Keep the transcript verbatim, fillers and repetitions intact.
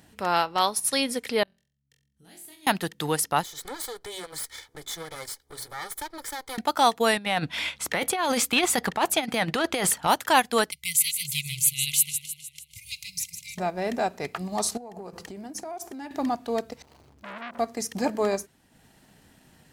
pa valsts līdzekļiem. Lai saņemtu tos pašus nosūtījumus, bet šoreiz uz valsts atmaksātiem pakalpojumiem, speciālisti iesaka pacientiem doties atkārtoti pie sevis ģimenes ārsta. Tā veidā tiek noslogoti ģimenes ārsti nepamatoti. Faktiski darbojas